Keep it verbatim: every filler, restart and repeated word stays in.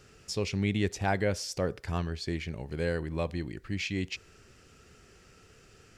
social media, tag us, start the conversation over there. We love you. We appreciate you.